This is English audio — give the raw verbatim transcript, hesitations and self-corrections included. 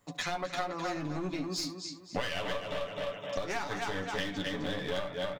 Comic-Con related movies. Well, yeah, I love it. Lots yeah, of things yeah, are changing for me, yeah, yeah.